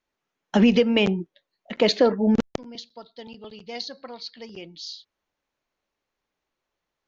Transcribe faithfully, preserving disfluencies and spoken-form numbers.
Evidentment, aquest argument només pot tenir validesa per als creients.